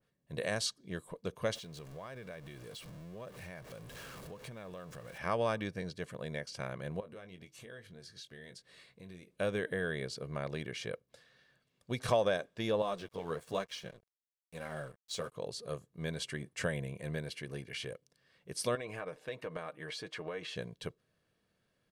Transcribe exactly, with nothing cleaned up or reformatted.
and to ask your the questions of why did I do this? What happened? What can I learn from it? How will I do things differently next time? And what do I need to carry from this experience into the other areas of my leadership? We call that theological reflection in our circles of ministry training and ministry leadership. It's learning how to think about your situation, to